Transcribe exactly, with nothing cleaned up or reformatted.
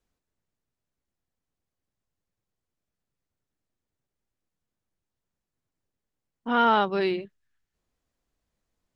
हाँ वही।